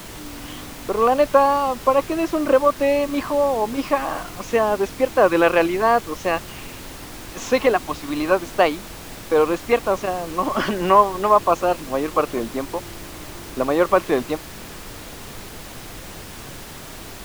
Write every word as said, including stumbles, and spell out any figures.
Pero la neta, ¿para qué des un rebote, mijo o mija? O sea, despierta de la realidad, o sea, sé que la posibilidad está ahí, pero despierta, o sea, no, no, no va a pasar la mayor parte del tiempo. La mayor parte del tiempo